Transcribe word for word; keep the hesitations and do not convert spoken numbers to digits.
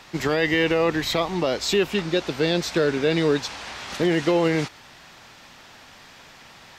drag it out or something, but see if you can get the van started. Anyways, I'm gonna go in and